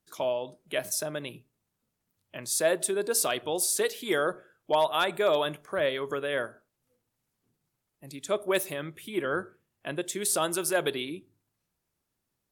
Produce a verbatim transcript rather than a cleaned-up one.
called Gethsemane, and said to the disciples, "Sit here while I go and pray over there." And he took with him Peter and the two sons of Zebedee,